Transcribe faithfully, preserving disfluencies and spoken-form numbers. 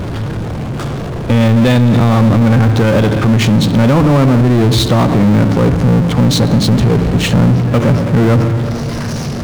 And then um, I'm going to have to edit the permissions. And I don't know why my video is stopping at like uh, twenty seconds into it each time. Okay, here we go.